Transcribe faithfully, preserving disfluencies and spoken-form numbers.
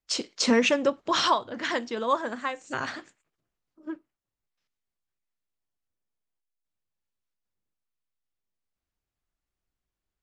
全全身都不好的感觉了，我很害怕。